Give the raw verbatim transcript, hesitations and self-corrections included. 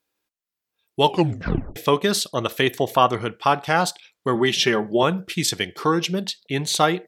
Welcome to Focus on the Faithful Fatherhood podcast, where we share one piece of encouragement, insight,